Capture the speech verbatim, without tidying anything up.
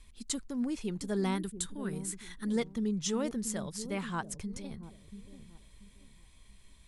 He took them with him to the land of toys and let them enjoy themselves to their heart's content.